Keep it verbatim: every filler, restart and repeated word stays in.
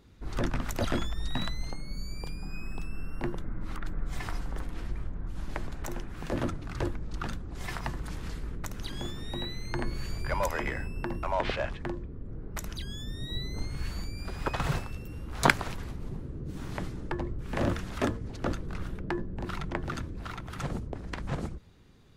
Come over here. I'm all set.